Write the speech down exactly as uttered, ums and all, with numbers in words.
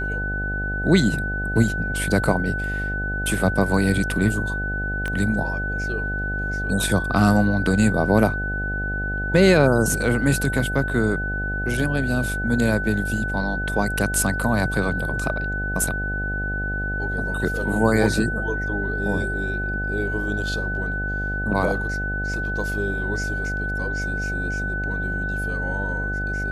Oui, oui, je suis d'accord, mais tu vas pas voyager tous les jours, tous les mois. Ah, bien sûr, bien sûr. Bien sûr, à un moment donné, bah voilà. Mais, euh, c'est- mais je te cache pas que j'aimerais bien f- mener la belle vie pendant trois, quatre, cinq ans et après revenir au travail. Sincèrement. Ok, Donc, donc euh, faire une grosse voyager, pause ouais, et, et, et revenir charbonner. Bah voilà. écoute, c'est tout à fait aussi respectable, c'est c'est- c'est des points de vue différents, c'est- c'est-